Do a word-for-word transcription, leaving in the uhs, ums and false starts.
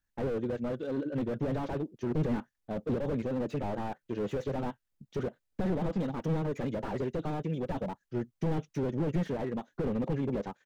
还有这个什么呃那个朱元璋杀就是功臣呀，呃也包括你说那个清朝他就是薛薛三安，就是。但是王朝青年的话，中央它的权力比较大，而且这刚刚经历过战火嘛，就是中央这个无论军事还是什么各种什么控制力都比较强。